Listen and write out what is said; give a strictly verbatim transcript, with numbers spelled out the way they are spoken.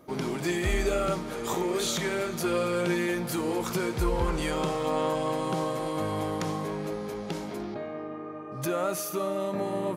نور دیدم خوشگل ترین دختر دنیا، دستمو